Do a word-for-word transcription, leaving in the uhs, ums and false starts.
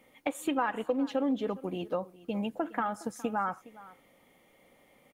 e si va a ricominciare un giro pulito. Quindi in quel caso si va